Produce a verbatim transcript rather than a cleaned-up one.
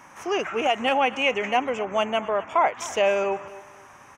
fluke. We had no idea their numbers are one number apart. So